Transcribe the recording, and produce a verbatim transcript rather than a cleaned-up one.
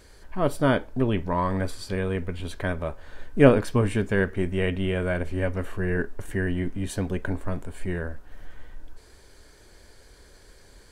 how it's not really wrong necessarily, but just kind of a, you know, exposure therapy, the idea that if you have a fear, a fear you, you simply confront the fear.